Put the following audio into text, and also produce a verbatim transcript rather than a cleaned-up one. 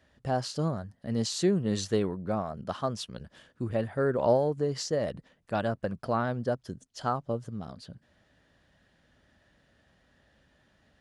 passed on, and as soon as they were gone, the huntsman, who had heard all they said, got up and climbed up to the top of the mountain.